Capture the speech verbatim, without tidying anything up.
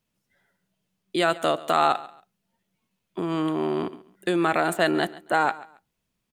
Ja tota, mm, ymmärrän sen, että